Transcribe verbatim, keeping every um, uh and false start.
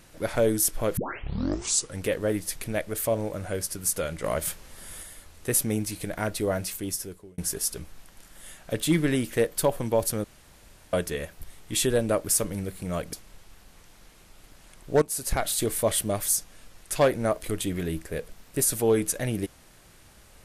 the hose pipe and get ready to connect the funnel and hose to the stern drive. This means you can add your antifreeze to the cooling system. A Jubilee clip top and bottom of the idea. You should end up with something looking like this. Once attached to your flush muffs, tighten up your Jubilee clip. This avoids any leaks.